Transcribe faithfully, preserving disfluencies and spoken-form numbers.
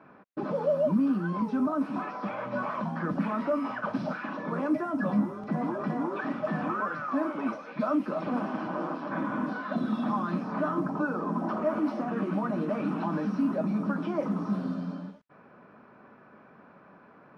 Me Ninja Monkeys. Kerplunk 'em, slam dunk 'em, or simply skunk 'em. On Skunk Fu, every Saturday morning at eight on the C W for Kids.